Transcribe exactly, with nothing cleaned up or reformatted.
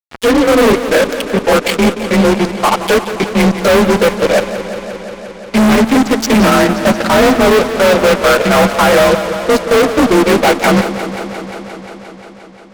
Generally accept or treat removed objects became so ubiquitous. In nineteen sixty-nine, a Cuyahoga River in Ohio was so polluted by chemicals